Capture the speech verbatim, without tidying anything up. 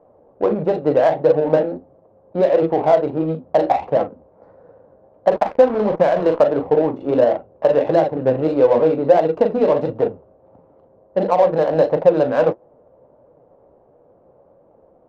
ويجدد عهده من يعرف هذه الأحكام. الأحكام المتعلقة بالخروج إلى الرحلات البرية وغير ذلك كثيرة جدا، إن أردنا أن نتكلم عنه